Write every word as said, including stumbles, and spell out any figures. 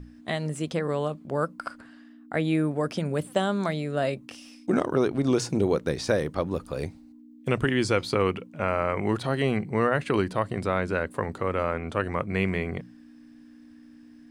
and Z K Rollup work? Are you working with them? Are you like... We're not really... We listen to what they say publicly. In a previous episode, uh, we were talking... We were actually talking to Isaac from Coda and talking about naming.